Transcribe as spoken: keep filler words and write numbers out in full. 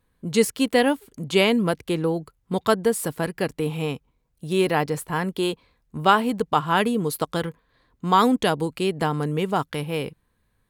جس کی طرف جین مت کے لوگ مقدس سفر کرتے ہیں یہ راجستھان کے واحد پہاڑی مستقر ماؤنٹ ابو کے دامن میں واقع ہے۔